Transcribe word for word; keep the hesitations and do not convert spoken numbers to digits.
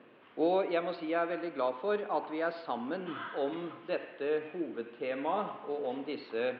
Og jeg må si jeg er veldig glad for at vi er sammen om dette hovedtemaet og om disse